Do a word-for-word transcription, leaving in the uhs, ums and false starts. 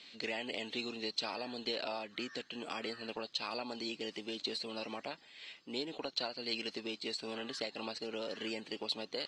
Grand entry గురించి చాలా మంది డి థర్టీన్ ఆడియన్స్ అందరూ కూడా చాలా మంది ఈగలైతే వెయిట్ చేస్తూ ఉన్నారన్నమాట. నేను కూడా చాలా చాలా ఈగలైతే వెయిట్ చేస్తూ ఉన్నానండి శేఖర్ మాస్టర్ రీ ఎంట్రీ కోసం అయితే.